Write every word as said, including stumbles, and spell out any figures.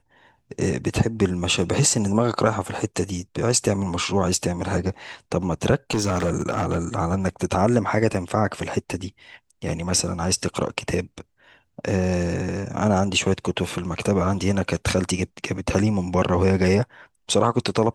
آه، بتحب المشاريع، بحس ان دماغك رايحه في الحته دي، عايز تعمل مشروع، عايز تعمل حاجه. طب ما تركز على ال على ال على انك تتعلم حاجه تنفعك في الحته دي. يعني مثلا عايز تقرا كتاب. آه، انا عندي شويه كتب في المكتبه عندي هنا، كانت خالتي جبت جابتها لي من بره وهي جايه. بصراحه كنت طلبت